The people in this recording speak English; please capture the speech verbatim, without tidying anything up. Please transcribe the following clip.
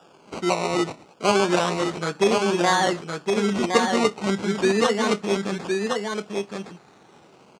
slide all around it. Now do it now. Now do it now. Pay attention. Do it. Pay attention. Do it. Pay attention.